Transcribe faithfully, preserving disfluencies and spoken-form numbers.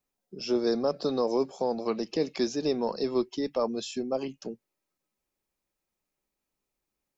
Je vais maintenant reprendre les quelques éléments évoqués par Monsieur Mariton.